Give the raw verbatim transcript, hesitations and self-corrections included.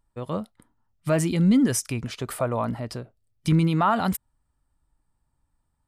weil sie ihr Mindestgegenstück verloren hätte. Die Minimalanforderungen